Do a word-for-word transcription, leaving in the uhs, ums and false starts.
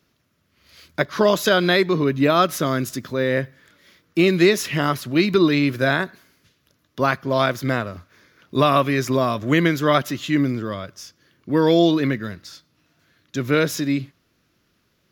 Across our neighbourhood, yard signs declare, "In this house we believe that Black Lives Matter. Love is love. Women's rights are human rights. We're all immigrants. Diversity